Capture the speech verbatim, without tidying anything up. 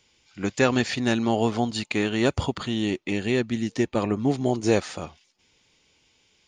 Le terme est finalement revendiqué, réapproprié et réhabilité par le mouvement Def.